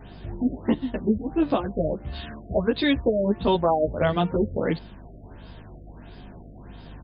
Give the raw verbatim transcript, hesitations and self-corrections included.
This is a podcast of the true stories told live at our monthly stories.